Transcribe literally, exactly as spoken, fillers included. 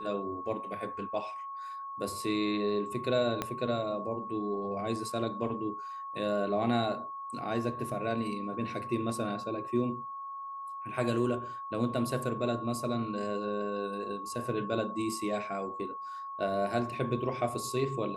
وبرضه بحب البحر. بس الفكرة الفكرة برضو عايز أسألك برضو، آه، لو أنا عايزك تفرقني ما بين حاجتين مثلا أسألك فيهم. الحاجة الأولى، لو أنت مسافر بلد مثلا، آه، مسافر البلد دي سياحة أو كده، آه، هل تحب تروحها في الصيف ولا